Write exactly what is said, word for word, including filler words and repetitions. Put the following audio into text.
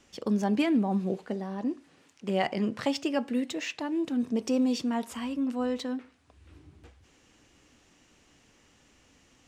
unseren Birnbaum hochgeladen, der in prächtiger Blüte stand und mit dem ich mal zeigen wollte,